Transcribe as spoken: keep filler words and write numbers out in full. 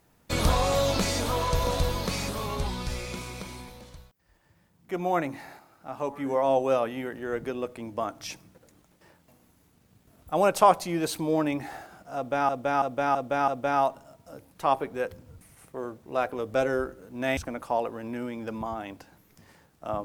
Good morning. I hope you are all well. You're, you're a good-looking bunch. I want to talk to you this morning about about about about about a topic that, for lack of a better name, I'm going to call it renewing the mind. Um,